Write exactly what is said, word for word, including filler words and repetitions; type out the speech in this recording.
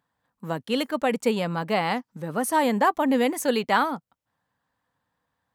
வக்கீலுக்கு படிச்ச என் மகன் விவசாயம் தான் பண்ணுவேன்னு சொல்லிட்டான்.